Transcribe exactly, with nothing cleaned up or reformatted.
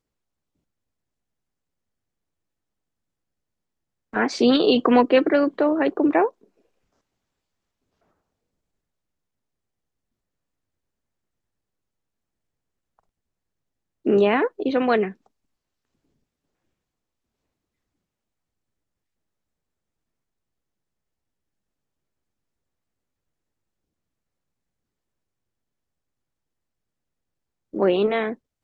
Ah, sí, ¿y como qué productos hay comprado? Ya, y son buenas. Buenas.